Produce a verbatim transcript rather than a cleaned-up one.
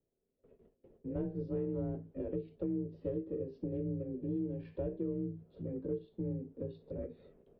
Nach seiner Errichtung zählte es neben dem Wiener Stadion zu den größten in Österreich.